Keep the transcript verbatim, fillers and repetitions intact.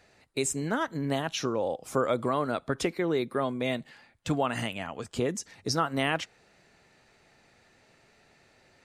It's not natural for a grown-up, particularly a grown man, to want to hang out with kids. It's not natural.